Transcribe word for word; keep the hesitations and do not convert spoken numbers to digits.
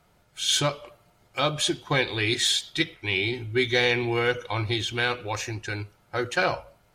Subsequently, Stickney began work on his Mount Washington Hotel.